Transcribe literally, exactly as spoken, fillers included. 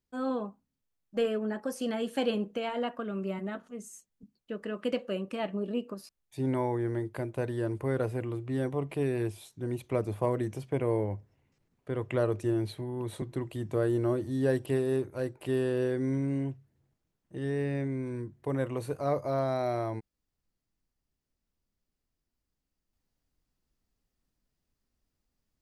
de una cocina diferente a la colombiana, pues yo creo que te pueden quedar muy ricos. Sí, no, obvio, me encantarían poder hacerlos bien porque es de mis platos favoritos, pero, pero claro, tienen su, su truquito ahí, ¿no? Y hay que, hay que mm, em, ponerlos a, a-